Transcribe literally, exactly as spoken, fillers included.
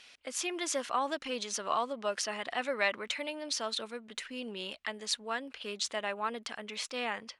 It seemed as if all the pages of all the books I had ever read were turning themselves over between me and this one page that I wanted to understand.